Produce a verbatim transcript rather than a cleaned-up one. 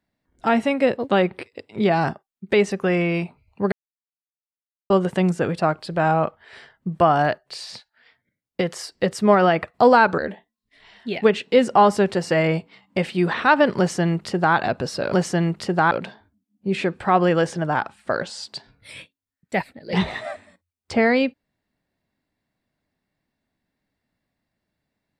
I think it, like, yeah, basically, we're going to follow the things that we talked about, but it's it's more like elaborate. Yeah. Which is also to say, if you haven't listened to that episode, listen to that. You should probably listen to that first. Definitely. Terry